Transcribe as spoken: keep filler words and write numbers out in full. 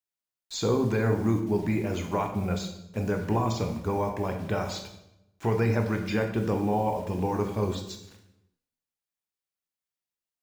So their root will be as rottenness, and their blossom go up like dust, for they have rejected the law of the Lord of hosts,